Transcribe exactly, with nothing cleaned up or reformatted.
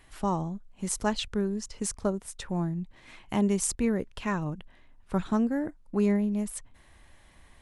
fall, his flesh bruised, his clothes torn, and his spirit cowed, for hunger, weariness,